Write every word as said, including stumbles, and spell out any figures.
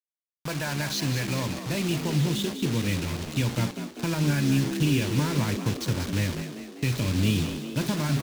บรรดานักสิ่งแวดล้อมได้มีความรู้สึกที่บ่แน่นอนเกี่ยวกับพลังงานนิวเคลียร์มาหลายทศวรรษแล้วแต่ตอนนี้รัฐบาล